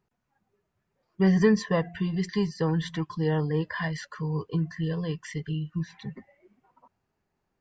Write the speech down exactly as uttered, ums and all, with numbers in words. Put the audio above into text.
Residents were previously zoned to Clear Lake High School in Clear Lake City, Houston.